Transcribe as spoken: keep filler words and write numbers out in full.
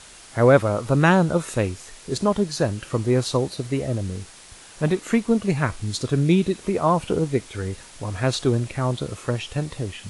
However, the man of faith is not exempt from the assaults of the enemy, and it frequently happens that immediately after a victory one has to encounter a fresh temptation.